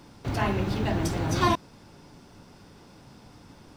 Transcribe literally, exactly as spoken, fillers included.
ใจมันคิดแบบนั้นไปแล้ว